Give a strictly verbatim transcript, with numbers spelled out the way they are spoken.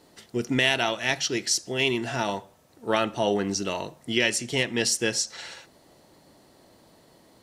with Maddow actually explaining how Ron Paul wins it all. You guys, you can't miss this.